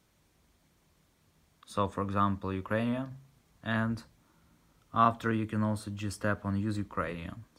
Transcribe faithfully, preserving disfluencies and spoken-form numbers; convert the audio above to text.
So for example, Ukrainian, and after you can also just tap on use Ukrainian.